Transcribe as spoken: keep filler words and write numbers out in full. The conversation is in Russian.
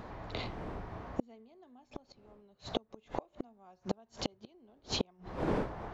замена маслосъемных сто пучков на ваз двадцать один ноль семь